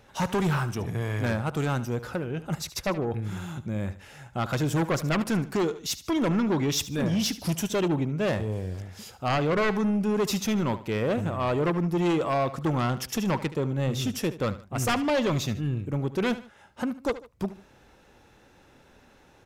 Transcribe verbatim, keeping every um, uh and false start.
핫도리 한조. 네. 네, 핫도리 한조에 칼을 하나씩 차고, 음. 네, 아, 가셔도 좋을 것 같습니다. 아무튼 그 십 분이 넘는 곡이에요. 십 분 네. 이십구 초짜리 곡인데, 네. 아, 여러분들의 지쳐있는 어깨, 음. 아, 여러분들이 아, 그동안 축 처진 어깨 때문에 음. 실추했던 음. 아, 쌈마의 정신, 음. 이런 것들을 한껏 북